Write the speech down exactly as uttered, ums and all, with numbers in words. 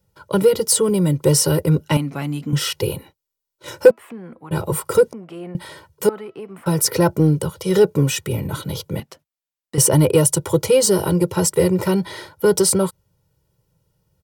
und werde zunehmend besser im einbeinigen Stehen. Hüpfen oder auf Krücken gehen würde ebenfalls klappen, doch die Rippen spielen noch nicht mit. Bis eine erste Prothese angepasst werden kann, wird es noch